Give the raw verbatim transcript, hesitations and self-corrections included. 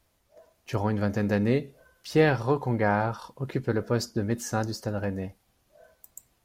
Durant une vingtaine d'années, Pierre Recongart occupe le poste de médecin du Stade rennais.